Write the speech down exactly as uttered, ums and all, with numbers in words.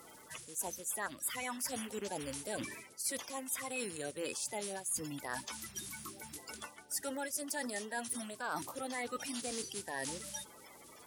사실상 사형 선고를 받는 등 숱한 살해 위협에 시달려왔습니다. 스콧 모리슨 전 연방 총리가 코로나십구 팬데믹 기간